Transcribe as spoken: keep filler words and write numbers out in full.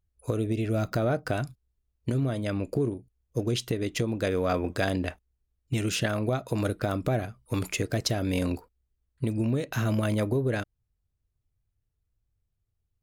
Orubiri rwa Kabaka n'omwanya mukuru ogw'ekitebe ky'omugabe wa Buganda nirushangwa omuri Kampala omu kicweka kya Mengo. Ni gumwe aha mwanya gw'oburanga